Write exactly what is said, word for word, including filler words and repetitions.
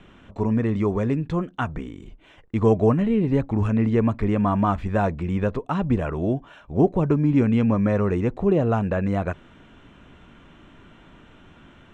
kũrũmĩrĩrio Wellington Abbey. Igongona rĩrĩ rĩakuruhanĩrie makĩria ma maabitha ngiri ithatũ a mbirarũ gũkũ andũ milioni ĩmwe meroreire kũrĩa London ya